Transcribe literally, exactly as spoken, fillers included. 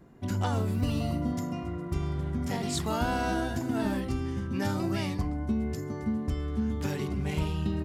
of me. That is what